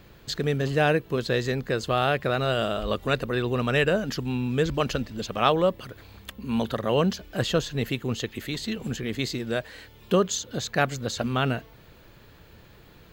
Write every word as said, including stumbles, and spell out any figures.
És camí més llarg, doncs, hi ha gent que es va quedant a la cuneta, per dir d'alguna manera, en el més bon sentit de la paraula, per moltes raons. Això significa un sacrifici, un sacrifici de tots els caps de setmana